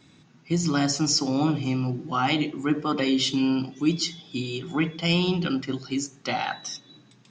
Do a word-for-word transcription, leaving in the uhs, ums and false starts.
His lessons won him a wide reputation which he retained until his death.